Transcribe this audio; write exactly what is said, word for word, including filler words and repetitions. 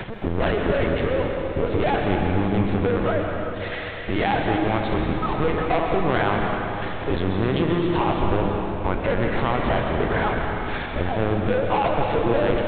Right leg drill. Was the athlete moving to their right? The athlete wants to be quick up the ground, as rigid as possible on every contact with the ground, and hold the opposite leg